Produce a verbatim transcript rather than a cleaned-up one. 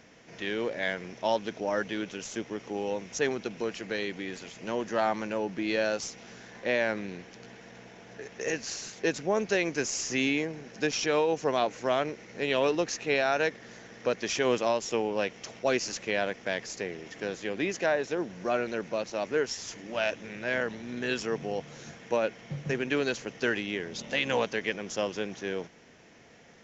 do, and all the Gwar dudes are super cool. Same with the Butcher Babies. There's no drama, no B S, and it's it's one thing to see the show from out front, and, you know, it looks chaotic, but the show is also like twice as chaotic backstage, because, you know, these guys, they're running their butts off, they're sweating, they're miserable, but they've been doing this for thirty years. They know what they're getting themselves into.